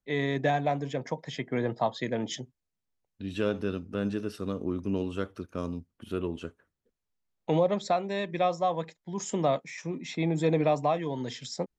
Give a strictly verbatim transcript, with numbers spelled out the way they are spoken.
e, değerlendireceğim. Çok teşekkür ederim tavsiyelerin için. Rica ederim. Bence de sana uygun olacaktır kanun. Güzel olacak. Umarım sen de biraz daha vakit bulursun da şu şeyin üzerine biraz daha yoğunlaşırsın.